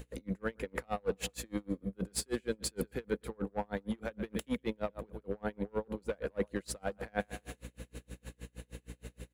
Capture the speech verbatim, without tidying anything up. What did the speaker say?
that you drink in college to the decision to pivot toward wine, you had been keeping up with the wine world? Was that like your side path?